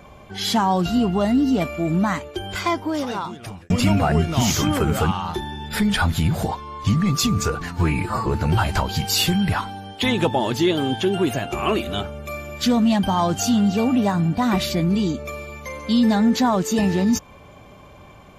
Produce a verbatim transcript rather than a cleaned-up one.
少一文也不卖，太贵了。听完议论纷纷，非常疑惑，一面镜子为何能卖到一千两？这个宝镜珍贵在哪里呢？这面宝镜有两大神力，一能照见人